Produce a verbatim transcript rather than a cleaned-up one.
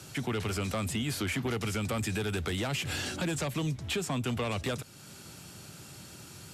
și cu reprezentanții I S U și cu reprezentanții D R de pe Iași. Haideți să aflăm ce s-a întâmplat la piața